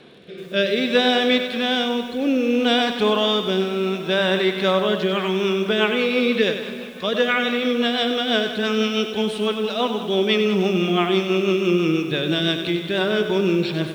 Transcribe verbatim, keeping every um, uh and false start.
أإذا متنا وكنا ترابا ذلك رجع بعيد قد علمنا ما تنقص الأرض منهم وعندنا كتاب حفيظ